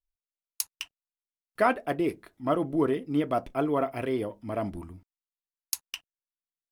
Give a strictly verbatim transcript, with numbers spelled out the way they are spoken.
Kad adek mar obuore nie bath aluora ariyo marambulu.